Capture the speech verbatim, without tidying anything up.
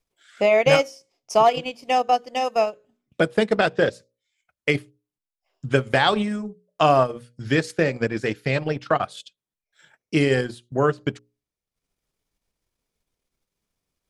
There it now, is. It's all you need to know about the no vote. But think about this. A, the value of this thing that is a family trust is worth between